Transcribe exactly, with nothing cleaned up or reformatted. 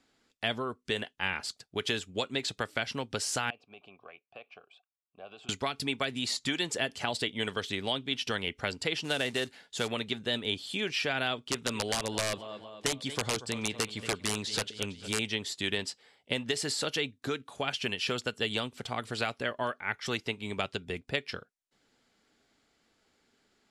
ever been asked, which is what makes a professional besides making great pictures. Now, this was brought to me by the students at Cal State University Long Beach during a presentation that I did, so I want to give them a huge shout out, give them a lot of love. Thank you for hosting me. Thank you for being such engaging students. And this is such a good question. It shows that the young photographers out there are actually thinking about the big picture.